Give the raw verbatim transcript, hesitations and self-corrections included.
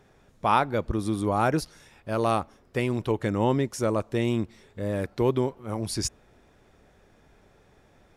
paga para os usuários, ela tem um tokenomics, ela tem é, todo um sistema